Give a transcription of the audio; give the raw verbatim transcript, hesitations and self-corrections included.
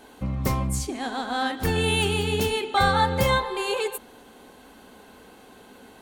请你把